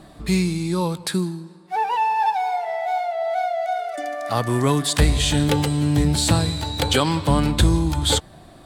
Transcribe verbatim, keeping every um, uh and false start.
P or two. Abu Road station in sight. Jump on two.